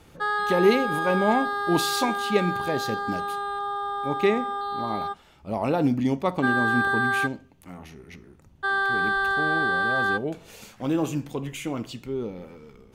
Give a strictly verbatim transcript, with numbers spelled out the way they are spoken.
caler vraiment au centième près cette note. Ok? Voilà. Alors là, n'oublions pas qu'on est dans une production... Alors, je, je, un peu électro, voilà, zéro. On est dans une production un petit peu... Euh,